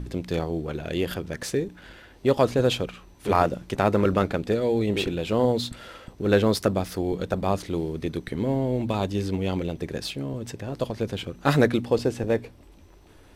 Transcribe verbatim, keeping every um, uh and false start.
نتاعو ولا ياخذ اكسي يقعد ثلاثة اشهر في العاده كي تعدم البنكه نتاعو يمشي لاجونس والاجونس تبعثوا تبعث له دي دوكيومون ومن بعد يلزموا يعمل انتجراسيون اتسيتيرا تقعد ثلاثة اشهر. احنا كل البروسيس هذاك